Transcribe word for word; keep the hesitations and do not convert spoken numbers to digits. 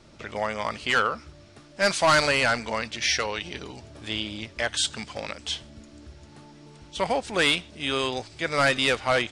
that are going on here. And finally, I'm going to show you the X component. So hopefully you'll get an idea of how you